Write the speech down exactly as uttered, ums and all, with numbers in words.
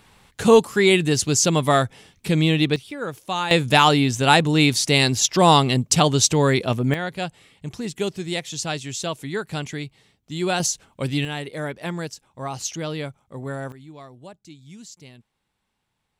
co-created this with some of our community, but here are five values that I believe stand strong and tell the story of America. And please go through the exercise yourself for your country, the U S or the United Arab Emirates or Australia or wherever you are. What do you stand for?